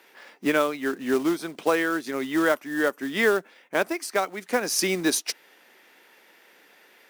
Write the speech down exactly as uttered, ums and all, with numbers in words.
You know, you're you're losing players, you know, year after year after year. And I think, Scott, we've kind of seen this